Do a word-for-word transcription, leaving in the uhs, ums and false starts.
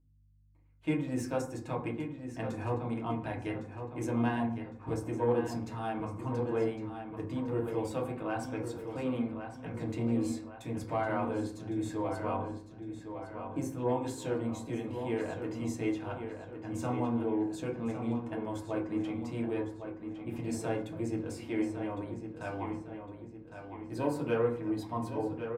Here to discuss this topic and to help me unpack it is a man who has devoted some time on contemplating the deeper philosophical aspects of cleaning and continues to inspire others to do so as well. He's the longest serving student here at the Tea Sage Hut, and someone you'll certainly meet and most likely drink tea with if you decide to visit us here in Liaoli, Taiwan. He's also directly responsible